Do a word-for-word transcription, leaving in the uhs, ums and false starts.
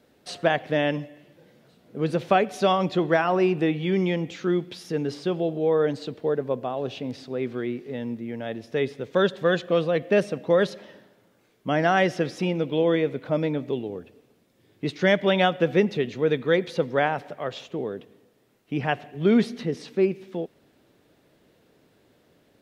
back then. It was a fight song to rally the Union troops in the Civil War in support of abolishing slavery in the United States. The first verse goes like this, of course. Mine eyes have seen the glory of the coming of the Lord. He's trampling out the vintage where the grapes of wrath are stored. He hath loosed his faithful